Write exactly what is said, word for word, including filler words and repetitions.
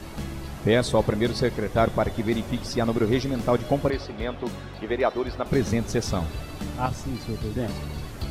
Peço ao primeiro secretário para que verifique se há número regimental de comparecimento de vereadores na presente sessão. Assim, senhor presidente.